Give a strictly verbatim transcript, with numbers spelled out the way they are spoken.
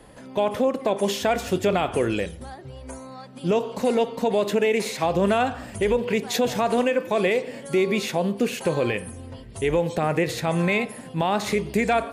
কঠোর তপস্যার সূচনা করলেন। লক্ষ লক্ষ বছরের সাধনা এবং কৃচ্ছ সাধনের ফলে দেবী সন্তুষ্ট হলেন এবং তাঁদের সামনে মা সিদ্ধিদাত্রী